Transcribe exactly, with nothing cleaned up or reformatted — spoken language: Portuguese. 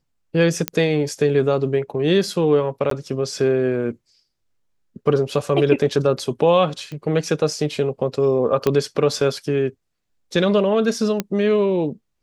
E aí você tem, você tem lidado bem com isso? Ou é uma parada que você, por exemplo, sua É família que tem te dado suporte? Como é que você está se sentindo quanto a todo esse processo que, querendo ou não, é uma decisão meio